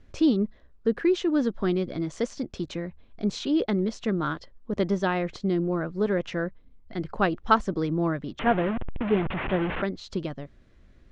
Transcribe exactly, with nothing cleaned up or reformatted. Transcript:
Teen, Lucretia was appointed an assistant teacher, and she and Mister Mott, with a desire to know more of literature, and quite possibly more of each other, began to study French together.